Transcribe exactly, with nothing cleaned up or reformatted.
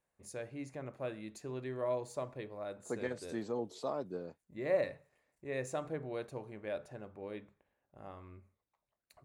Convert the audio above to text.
So he's going to play the utility role. Some people had it's said against that, his old side there. Yeah. Yeah, some people were talking about Tanner Boyd um,